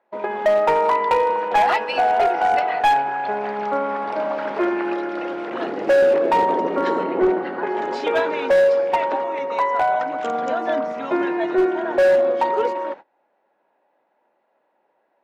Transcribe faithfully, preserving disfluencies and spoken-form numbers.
집안에 식탁 부부에 대해서 너무 여전 두려움을 가지고 살아가요.